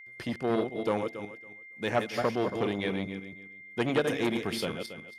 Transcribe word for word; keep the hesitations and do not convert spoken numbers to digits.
people don't, they have trouble putting in, they can get to eighty percent.